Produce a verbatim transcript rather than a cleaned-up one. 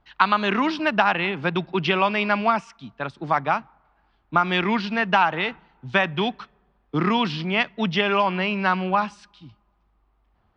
A mamy różne dary według udzielonej nam łaski. Teraz uwaga. Mamy różne dary według różnie udzielonej nam łaski.